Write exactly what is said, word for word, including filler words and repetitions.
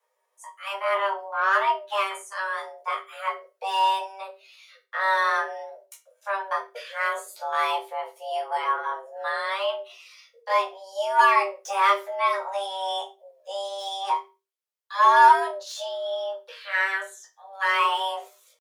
So I've had a lot of guests on that have been um, from a past life, if you will, of mine. But you are definitely the O G past life